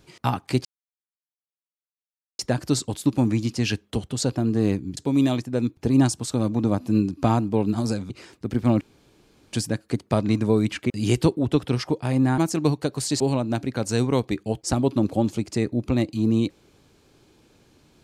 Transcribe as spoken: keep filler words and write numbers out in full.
A keď takto s odstupom vidíte, že toto sa tam deje. Spomínali teda trinásťposchodová budova, ten pád bol naozaj, to pripomínalo, čo si tak, keď padli dvojičky. Je to útok trošku aj na Máci, lebo ako ste pohľad napríklad z Európy o samotnom konflikte je úplne iný.